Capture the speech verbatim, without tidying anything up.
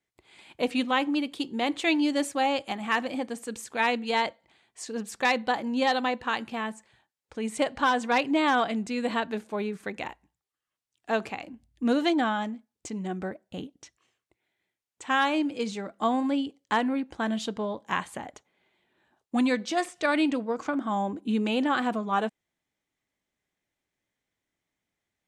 If you'd like me to keep mentoring you this way and haven't hit the subscribe yet, subscribe button yet on my podcast, please hit pause right now and do that before you forget. Okay, moving on to number eight. Time is your only unreplenishable asset. When you're just starting to work from home, you may not have a lot of